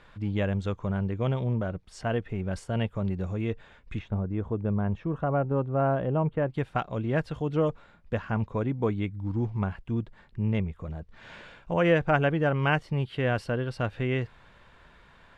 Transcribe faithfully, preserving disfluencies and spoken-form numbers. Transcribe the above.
دیگر امضا کنندگان اون بر سر پیوستن کاندیداهای پیشنهادی خود به منشور خبر داد و اعلام کرد که فعالیت خود را به همکاری با یک گروه محدود نمی کند. آقای پهلوی در متنی که از طریق صفحه